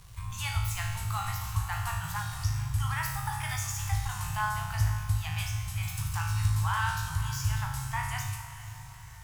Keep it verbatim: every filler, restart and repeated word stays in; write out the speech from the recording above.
i anunciar punt com és important per nosaltres. Trobaràs tot el que necessites per muntar el teu casament i, a més, tens portals virtuals, notícies, reportatges...